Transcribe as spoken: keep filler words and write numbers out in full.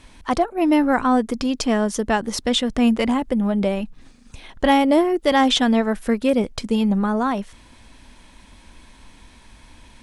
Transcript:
I don't remember all of the details about the special thing that happened one day, but I know that I shall never forget it to the end of my life.